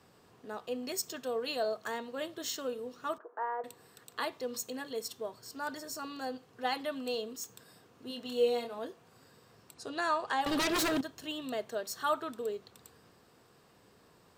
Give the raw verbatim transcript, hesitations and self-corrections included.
Now in this tutorial I am going to show you how to add items in a list box. Now this is some uh, random names, V B A and all. So now I am going to show you the three methods how to do it.